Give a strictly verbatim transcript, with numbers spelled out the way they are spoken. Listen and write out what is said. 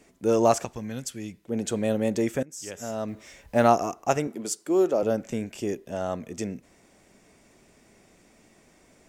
the last couple of minutes, we went into a man-to-man defense. Yes. Um, and I, I think it was good. I don't think it um, it didn't